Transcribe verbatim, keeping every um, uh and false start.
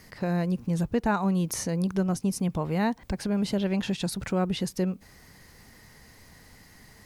nikt nie zapyta o nic, nikt do nas nic nie powie. Tak sobie myślę, że większość osób czułaby się z tym